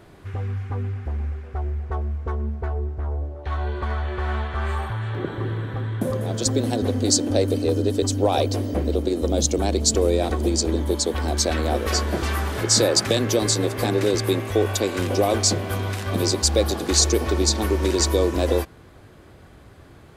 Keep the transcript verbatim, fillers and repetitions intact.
I've just been handed a piece of paper here that if it's right, it'll be the most dramatic story out of these Olympics or perhaps any others. It says, Ben Johnson of Canada has been caught taking drugs and is expected to be stripped of his one hundred metres gold medal.